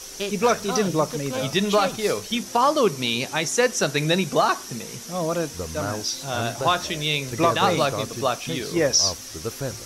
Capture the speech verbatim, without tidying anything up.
He blocked. He didn't block me though. He didn't block you. He followed me. I said something, then he blocked me. Oh, what a dumbass. Uh, Hua Chunying did not block me, but blocked you. Yes.